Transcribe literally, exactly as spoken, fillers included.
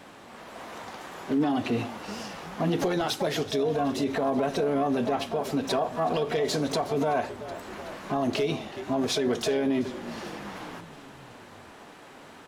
Manaki. When you're putting that special tool down to your carburetor on the dashboard from the top, that locates in the top of there. Allen key. Obviously we're turning